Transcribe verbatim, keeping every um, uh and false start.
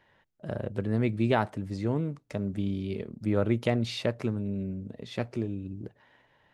آه، برنامج بيجي على التلفزيون كان بي بيوريك يعني الشكل من شكل